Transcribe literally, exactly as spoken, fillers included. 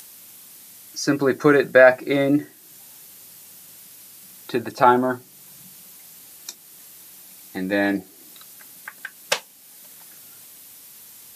simply put it back in to the timer, and then